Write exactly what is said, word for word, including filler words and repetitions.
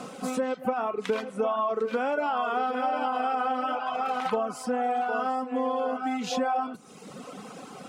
سپر بزار برم واسه عمو میشم